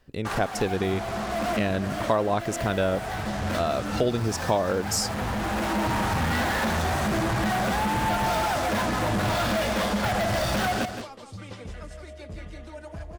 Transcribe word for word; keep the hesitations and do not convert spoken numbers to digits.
in captivity, and Harlock is kind of uh, holding his cards.